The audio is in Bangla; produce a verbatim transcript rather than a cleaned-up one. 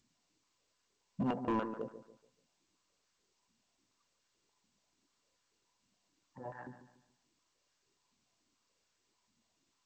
মুকুল হ্যাঁ, হ্যাঁ।